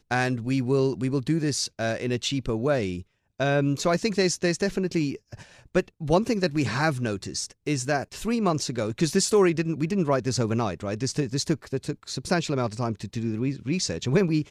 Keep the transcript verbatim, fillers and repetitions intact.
and we will we will do this uh, in a cheaper way. Um, so I think there's there's definitely, but one thing that we have noticed is that three months ago, because this story didn't we didn't write this overnight, right? This t- this took that took substantial amount of time to, to do the re- research, and when we